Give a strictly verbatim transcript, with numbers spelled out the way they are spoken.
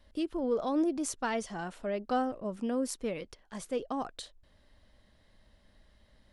People will only despise her for a girl of no spirit, as they ought.